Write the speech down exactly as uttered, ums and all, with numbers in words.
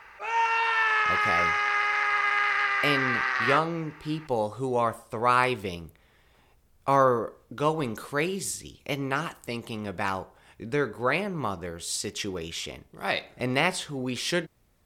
Okay? And young people who are thriving are going crazy and not thinking about their grandmother's situation. Right. And that's who we should